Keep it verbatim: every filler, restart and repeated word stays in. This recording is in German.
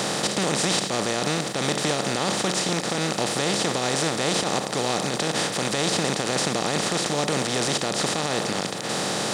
und sichtbar werden, damit wir nachvollziehen können, auf welche Weise welcher Abgeordnete von welchen Interessen beeinflusst wurde und wie er sich dazu verhalten hat.